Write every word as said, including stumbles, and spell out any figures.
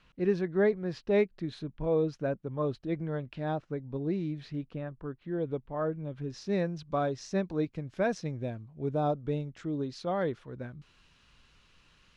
It is a great mistake to suppose that the most ignorant Catholic believes he can procure the pardon of his sins by simply confessing them, without being truly sorry for them.